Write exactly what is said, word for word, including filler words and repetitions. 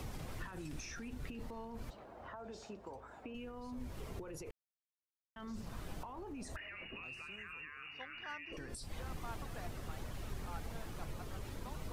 How do you treat people? How do people feel? What is it? All of these สงครามที่เกิดมาตั้งแต่สมัยเดินกับพันธมิตร